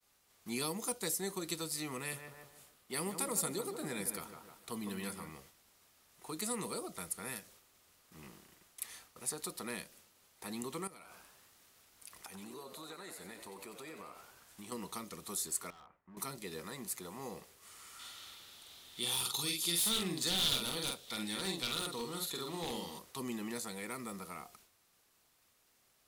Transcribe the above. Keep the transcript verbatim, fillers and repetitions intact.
荷が重かったですね、小池都知事もね。山本太郎さんでよかったんじゃないですか、都民の皆さんも。小池さんの方が良かったんですかね。うん、私はちょっとね、他人事ながら、他人事じゃないですよね、東京といえば日本の冠たる都市ですから無関係ではないんですけども、いやー、小池さんじゃダメだったんじゃないかなと思いますけども、都民の皆さんが選んだんだから。